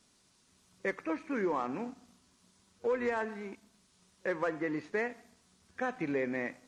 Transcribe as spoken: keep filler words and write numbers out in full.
Εκτός του Ιωάννου, όλοι οι άλλοι Ευαγγελιστές κάτι λένε